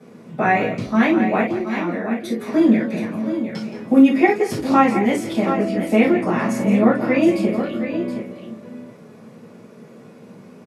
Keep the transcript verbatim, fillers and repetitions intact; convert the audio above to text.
by applying whitening powder to clean your panel. When you pair the supplies in this kit with your favorite glass and your creativity,